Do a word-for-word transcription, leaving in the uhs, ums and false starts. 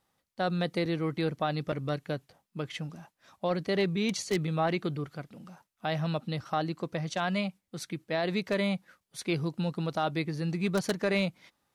تب میں تیری روٹی اور پانی پر برکت بخشوں گا اور تیرے بیچ سے بیماری کو دور کر دوں گا۔ آئے ہم اپنے خالق کو پہچانیں، اس کی پیروی کریں، اس کے حکموں کے مطابق زندگی بسر کریں،